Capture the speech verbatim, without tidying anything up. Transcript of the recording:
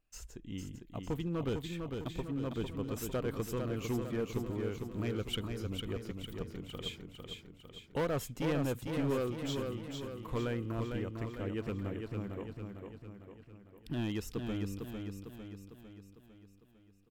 I, a powinno być, a powinno być, a powinno być, bo te stare chodzone żółwie to były najlepsze antybiotyki w tamtym czasie. Oraz D N F Dual, czyli kolejna bijatyka jeden na jednego. Jest to pewien